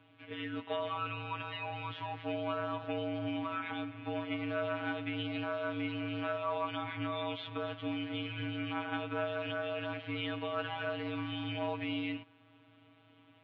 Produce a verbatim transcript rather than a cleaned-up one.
إذ قالوا ليوسف وأخوه أحب إلى أبينا منا ونحن عصبة إن أبانا لفي ضلال مبين.